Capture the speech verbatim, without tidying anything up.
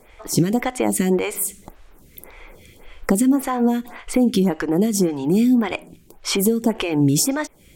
島田克也さんです。風間さんはせんきゅうひゃくななじゅうにねん生まれ、静岡県三島市